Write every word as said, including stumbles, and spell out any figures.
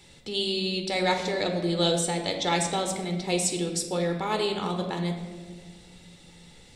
The director of Lilo said that dry spells can entice you to explore your body and all the benefits